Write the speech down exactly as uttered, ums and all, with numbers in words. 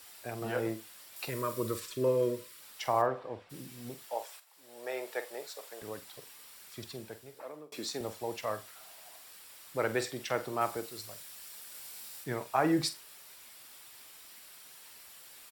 and yeah. I came up with a flow chart of of main techniques. I think there were fifteen techniques. I don't know if you've seen the flow chart, but I basically tried to map it as like, you know, are you